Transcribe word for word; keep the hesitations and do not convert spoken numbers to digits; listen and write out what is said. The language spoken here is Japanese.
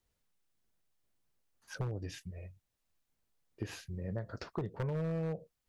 そうですね。ですね。なんか特にこの